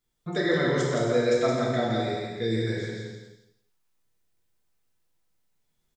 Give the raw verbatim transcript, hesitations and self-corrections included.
que me gusta el del stand-up comedy que dices.